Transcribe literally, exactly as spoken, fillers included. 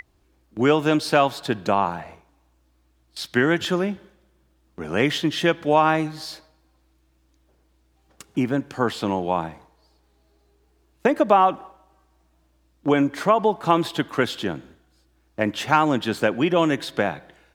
will themselves to die, spiritually, relationship-wise, even personal-wise. Think about when trouble comes to Christians and challenges that we don't expect.